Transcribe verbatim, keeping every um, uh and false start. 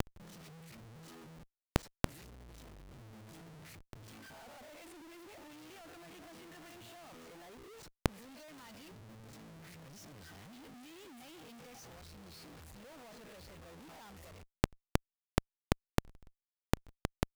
लो water pressure पर भी काम करे।